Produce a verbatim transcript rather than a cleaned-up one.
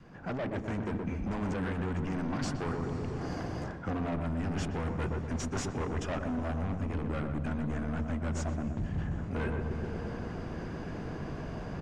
I'd like to think that no one's ever going to do it again in my sport. I don't know about the other sport, but it's this sport we're talking about. I don't think it'll ever be done again, and I think that's something that